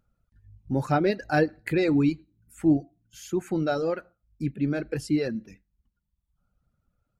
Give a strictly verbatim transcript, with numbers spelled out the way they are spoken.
Mohamed Al-Krewi fu su fundador y primer presidente.